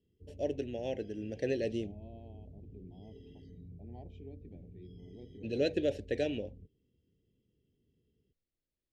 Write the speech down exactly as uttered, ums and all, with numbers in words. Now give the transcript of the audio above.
أرض المعارض، المكان القديم. اه، ارض المعارض حصل. انا ما اعرفش دلوقتي بقى فين، هو دلوقتي بقى دلوقتي بقى في التجمع.